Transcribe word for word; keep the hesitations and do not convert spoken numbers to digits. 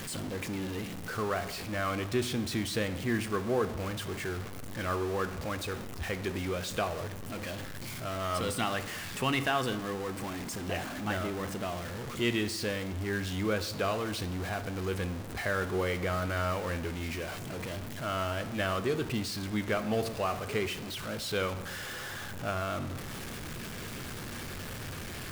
of their community. Correct. Now, in addition to saying here's reward points, which are, and our reward points are pegged to the U S dollar. Okay. Um, so it's not like twenty thousand reward points and yeah, that might no. be worth a dollar. It is saying here's U S dollars and you happen to live in Paraguay, Ghana, or Indonesia. Okay. Uh, now, the other piece is we've got multiple applications, right? So um,